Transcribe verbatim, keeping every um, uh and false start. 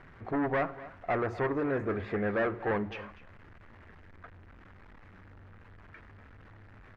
Cuba a las órdenes del general Concha.